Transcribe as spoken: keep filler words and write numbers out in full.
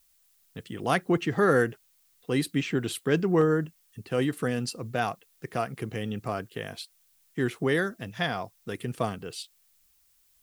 If you like what you heard, please be sure to spread the word and tell your friends about the Cotton Companion podcast. Here's where and how they can find us.